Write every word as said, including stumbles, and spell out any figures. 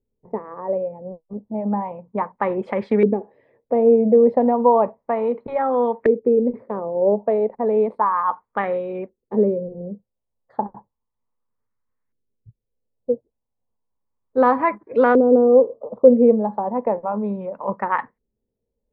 จ๋าอะไรอย่างนั้นไม่ไม่อยากไปใช้ชีวิตแบบไปดูชนบทไปเที่ยวไปปีนเขาไปทะเลสาบไปอะไรอย่างนี้ค่ะแล้วถ้าแล้วแล้วแล้วคุณพิมพ์ล่ะคะถ้าเกิดว่ามีโอกาส